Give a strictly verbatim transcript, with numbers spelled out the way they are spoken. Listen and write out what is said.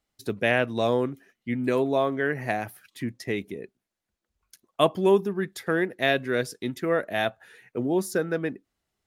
a bad loan, you no longer have to take it. Upload the return address into our app, and we'll send them an